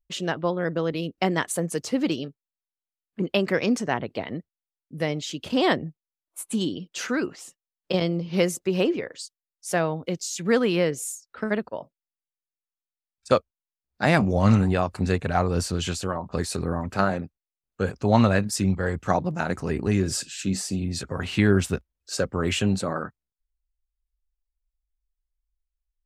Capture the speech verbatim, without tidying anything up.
that vulnerability and that sensitivity and anchor into that again, then she can see truth in his behaviors. So it really is critical. So I have one, and then y'all can take it out of this. It was just the wrong place at the wrong time. But the one that I've seen very problematic lately is she sees or hears that separations are